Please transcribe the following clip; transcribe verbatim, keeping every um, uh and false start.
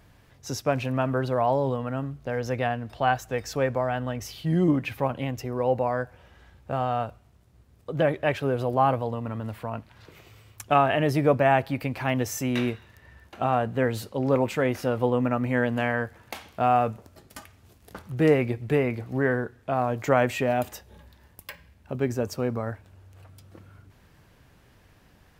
Suspension members are all aluminum. There's, again, plastic sway bar end links, huge front anti-roll bar. Uh, there, actually, there's a lot of aluminum in the front. Uh, and as you go back, you can kind of see uh, there's a little trace of aluminum here and there. Uh, big, big rear uh, drive shaft. How big is that sway bar?